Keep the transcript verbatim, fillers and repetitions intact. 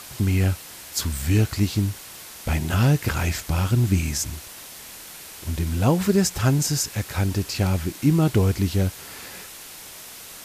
mehr zu wirklichen, beinahe greifbaren Wesen. Und im Laufe des Tanzes erkannte Tjawe immer deutlicher,